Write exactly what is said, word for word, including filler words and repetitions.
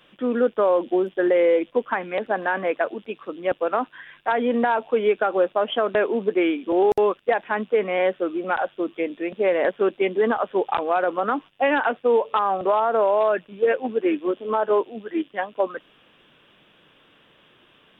tu lu to goes le ko khai me sana ne ka uti khumya po no ta yin na khu ye ka kwe saw shaw de ubade ko pya than tin ne so bi ma aso tin twin khe de aso tin twin na aso aw wa ro mo no ai na aso aw wa ro di ye ubade ko tma do ubade chan committee